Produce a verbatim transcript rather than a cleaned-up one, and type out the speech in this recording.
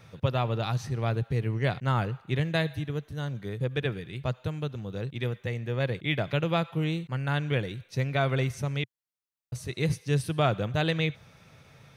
முப்பதாவது ஆசீர்வாத பெருவிழா நாள் இரண்டாயிரத்தி இருபத்தி நான்கு பிப்ரவரி பத்தொன்பது முதல் இருபத்தி ஐந்து வரை. இடம் கடுவாக்குழி, மண்ணான்விளை, செங்காவிளை சமீப எஸ் ஜெசுபாதம் தலைமை